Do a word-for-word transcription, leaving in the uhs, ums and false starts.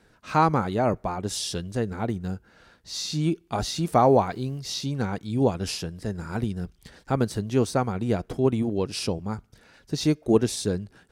哈马亚尔拔的神在哪里呢？西啊西法瓦因西拿以瓦的神在哪里呢？他们成就撒玛利亚脱离我的手吗？这些国的神